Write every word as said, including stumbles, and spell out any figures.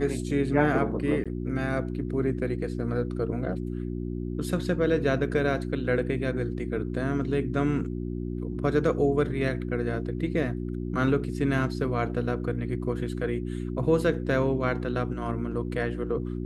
इस चीज़ में क्या करूं आपकी मतलब। मैं आपकी पूरी तरीके से मदद करूंगा। तो सबसे पहले ज़्यादातर आजकल लड़के क्या गलती करते हैं, मतलब एकदम बहुत ज़्यादा ओवर रिएक्ट कर जाते हैं। ठीक है, मान लो किसी ने आपसे वार्तालाप करने की कोशिश करी, और हो सकता है वो वार्तालाप नॉर्मल हो, कैजुअल हो,